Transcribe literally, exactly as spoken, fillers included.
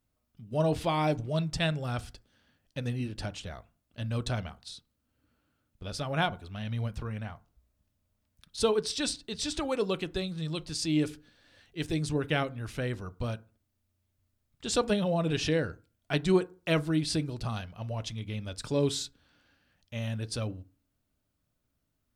one oh five, one ten left, and they need a touchdown and no timeouts. But that's not what happened because Miami went three and out. So it's just it's just a way to look at things, and you look to see if if things work out in your favor. But just something I wanted to share. I do it every single time I'm watching a game that's close, and it's a